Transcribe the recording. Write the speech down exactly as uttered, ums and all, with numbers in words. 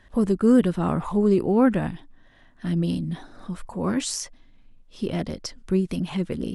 For the good of our holy order. I mean, of course," he added, breathing heavily.